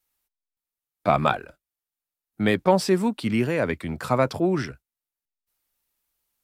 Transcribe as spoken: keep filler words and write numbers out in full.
Pas mal. Mais pensez-vous qu'il irait avec une cravate rouge?